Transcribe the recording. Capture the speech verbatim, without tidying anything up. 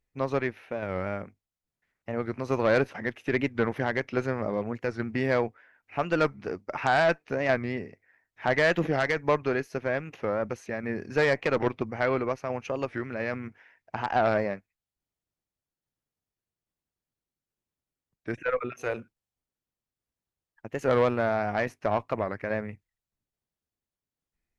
نظري في يعني وجهة نظري اتغيرت في حاجات كتيرة جدا، وفي حاجات لازم ابقى ملتزم بيها، والحمد لله بد- حققت يعني حاجات، وفي حاجات برضو لسه فاهم. فبس يعني زيك كده برضو بحاول وبسعى، وان شاء الله في يوم من الايام احققها يعني. تسأل ولا اسأل؟ هتسأل ولا عايز تعقب على كلامي؟